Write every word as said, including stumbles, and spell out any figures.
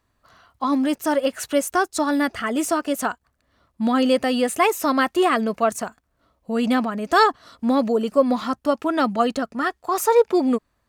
Amritsar express त चल्न थालिसकेछ। मैले त यसलाई समातिहाल्नुपर्छ, होइन भने त म भोलिको महत्त्वपूर्ण बैठकमा कसरी पुग्नु?